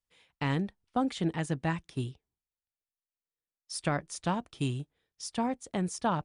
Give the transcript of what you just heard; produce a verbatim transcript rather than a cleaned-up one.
and function as a back key. Start-stop key starts and stops